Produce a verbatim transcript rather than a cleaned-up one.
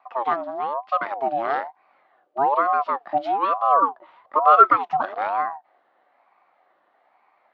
교장선생님 집안들이야. 뭐 이러면서 굳이 왜요? 그 말을 다 있지 말아요.